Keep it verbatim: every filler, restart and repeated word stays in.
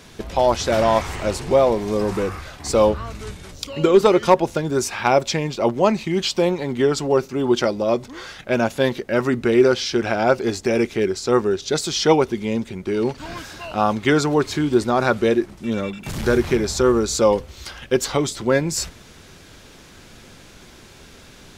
polish that off as well a little bit. So those are a couple things that have changed. Uh, one huge thing in Gears of War three, which I loved, and I think every beta should have, is dedicated servers, just to show what the game can do. Um, Gears of War two does not have beta, you know, dedicated servers, so its host wins.